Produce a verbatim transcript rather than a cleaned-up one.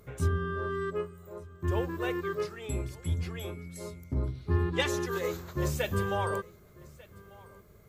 Don't let your dreams be dreams. Yesterday is said tomorrow.